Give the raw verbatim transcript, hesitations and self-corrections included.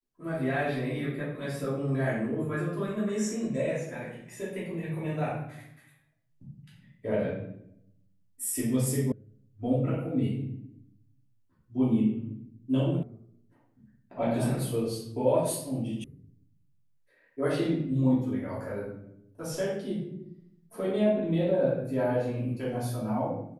Uma viagem aí, eu quero conhecer algum lugar novo, mas eu tô ainda meio sem ideias, cara. O que que você tem pra me recomendar? Cara, se você gosta bom para comer, bonito, não onde as Bacana. pessoas gostam de. Eu achei muito legal, cara. Tá certo que foi minha primeira viagem internacional.